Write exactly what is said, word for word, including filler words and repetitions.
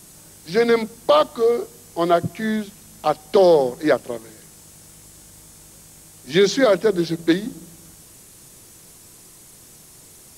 Je n'aime pas qu'on accuse à tort et à travers. Je suis à la tête de ce pays.